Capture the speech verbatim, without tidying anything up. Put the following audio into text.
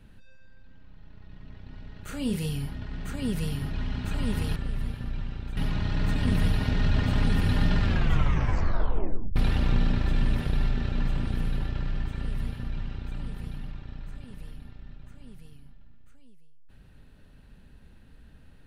Preview, preview, preview.